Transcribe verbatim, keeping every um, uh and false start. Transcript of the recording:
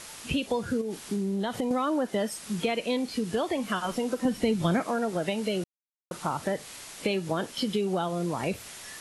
people who, nothing wrong with this, get into building housing because they want to earn a living, they want to profit, they want to do well in life.